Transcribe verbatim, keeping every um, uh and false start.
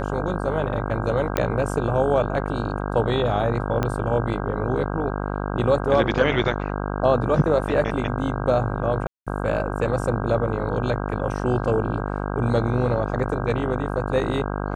مش موجود زمان. يعني كان زمان كان الناس اللي هو الاكل الطبيعي عادي خالص اللي هو بي- بيعملوه ياكلوه. دلوقتي اللي بقى بيتعمل بتاكله. اه دلوقتي بقى في اكل جديد بقى اللي هو مش عارف زي مثلا بلبن، يقول لك القشروطه وال- والمجنونه والحاجات الغريبه دي، فتلاقي ايه